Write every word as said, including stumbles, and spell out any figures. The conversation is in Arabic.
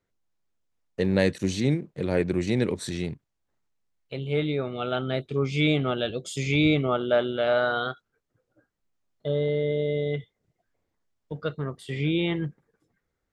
النيتروجين، الهيدروجين، الاكسجين. الهيليوم ولا النيتروجين ولا الاكسجين ولا ال إيه... فكك من الاكسجين.